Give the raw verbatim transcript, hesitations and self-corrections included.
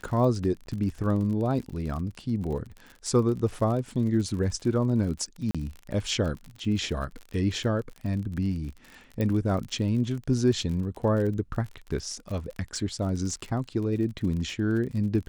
caused it to be thrown lightly on the keyboard, so that the five fingers rested on the notes E, F sharp, G sharp, A sharp, and B, and without change of position required the practice of exercises calculated to ensure independence.